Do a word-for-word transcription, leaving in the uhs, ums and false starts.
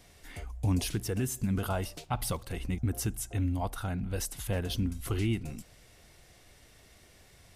und Spezialisten im Bereich Absaugtechnik mit Sitz im nordrhein-westfälischen Vreden.